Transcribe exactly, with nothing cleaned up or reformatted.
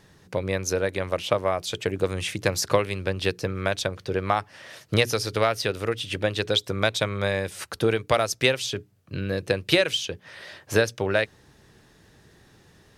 pomiędzy Legią Warszawa a trzecioligowym Świtem Skolwin będzie tym meczem, który ma nieco sytuację odwrócić i będzie też tym meczem, w którym po raz pierwszy ten pierwszy zespół Legii